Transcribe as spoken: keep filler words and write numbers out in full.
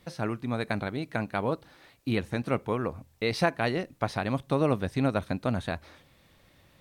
al último de Can Rabí, Can Cabot y el centro del pueblo. Esa calle pasaremos todos los vecinos de Argentona. O sea,